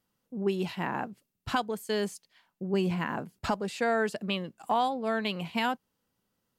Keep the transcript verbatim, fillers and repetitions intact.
we have publicists, we have publishers. I mean, all learning how